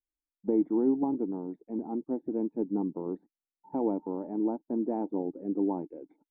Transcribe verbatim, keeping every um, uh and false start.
They drew Londoners in unprecedented numbers, however, and left them dazzled and delighted.